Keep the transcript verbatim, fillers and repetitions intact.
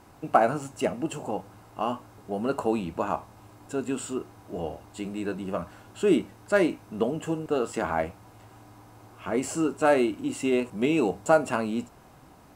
白但是讲不出口啊，我们的口语不好，这就是我经历的地方。所以在农村的小孩，还是在一些没有擅长于